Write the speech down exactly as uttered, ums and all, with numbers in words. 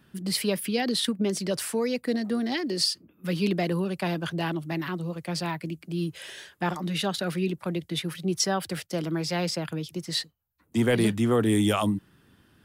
Dus via via, dus zoek mensen die dat voor je kunnen doen. Hè? Dus wat jullie bij de horeca hebben gedaan of bij een aantal horecazaken, die, die waren enthousiast over jullie product. Dus je hoeft het niet zelf te vertellen, maar zij zeggen, weet je, dit is... Die, werden, die worden je